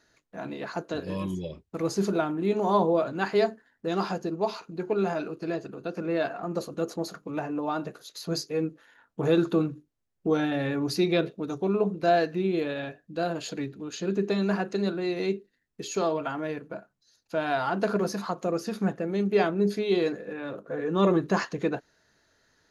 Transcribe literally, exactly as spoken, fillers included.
يعني حتى الس والله. الرصيف اللي عاملينه آه، هو ناحية اللي هي ناحية البحر دي كلّها الأوتيلات، الأوتيلات اللي هي أنضف أوتيلات في مصر كلّها، اللي هو عندك سويس إن وهيلتون و وسيجل وده كلّه ده دي ده شريط، والشريط التاني الناحية التانية اللي هي إيه، الشقق والعماير بقى. فعندك الرصيف حتى الرصيف مهتمين بيه، عاملين فيه آآ إنارة من تحت كده.